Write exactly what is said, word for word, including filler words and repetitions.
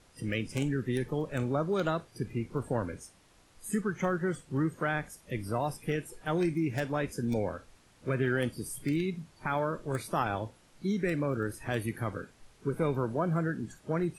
to maintain your vehicle and level it up to peak performance. Superchargers, roof racks, exhaust kits, L E D headlights, and more. Whether you're into speed, power, or style, eBay Motors has you covered. With over one hundred twenty-two